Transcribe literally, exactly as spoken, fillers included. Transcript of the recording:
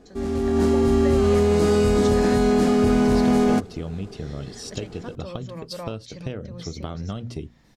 On meteorites stated that the height of its first appearance was about ninety.